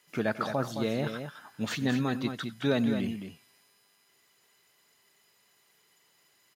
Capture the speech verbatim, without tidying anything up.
que la croisière ont finalement été toutes deux annulées.